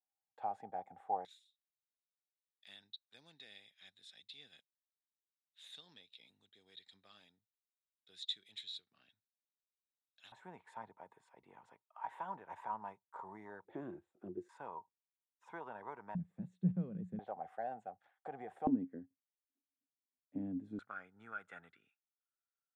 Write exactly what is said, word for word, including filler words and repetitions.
tossing back and forth. And then one day I had this idea that filmmaking would be a way to combine those two interests of mine. And I was really excited by this idea. I was like, I found it. I found my career path. I was so thrilled, and I wrote a manifesto, and I said to all my friends, I'm going to be a filmmaker. And this was my new identity.